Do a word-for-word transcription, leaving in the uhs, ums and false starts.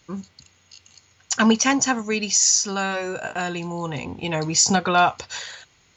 and we tend to have a really slow early morning. You know, we snuggle up,